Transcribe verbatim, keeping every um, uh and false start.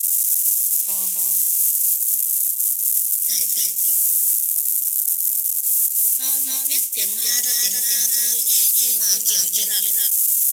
Tại vì nó nó biết tiếng Nga đó, tiếng Nga thôi, nhưng mà kiểu như là